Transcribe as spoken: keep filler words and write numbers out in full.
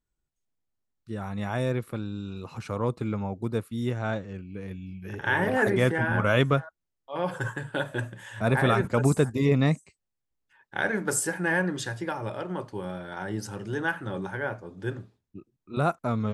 يعني عارف الحشرات اللي موجودة فيها، ال ال عارف الحاجات يا عم. المرعبة. اه. عارف عارف العنكبوت بس. قد ايه هناك؟ عارف بس احنا يعني مش هتيجي على قرمط وهيظهر لنا احنا ولا حاجة هتقضينا. لا،